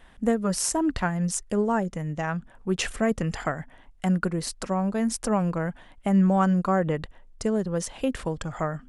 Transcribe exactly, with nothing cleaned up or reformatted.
There was sometimes a light in them which frightened her, and grew stronger and stronger and more unguarded, till it was hateful to her.